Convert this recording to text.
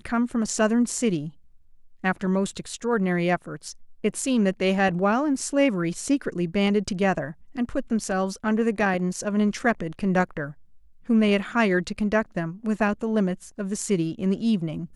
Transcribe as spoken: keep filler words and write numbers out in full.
come from a southern city. After most extraordinary efforts, it seemed that they had, while in slavery, secretly banded together and put themselves under the guidance of an intrepid conductor, whom they had hired to conduct them without the limits of the city in the evening,